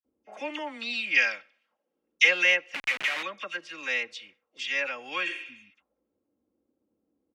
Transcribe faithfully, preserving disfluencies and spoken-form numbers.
economia elétrica que a lâmpada de L E D gera hoje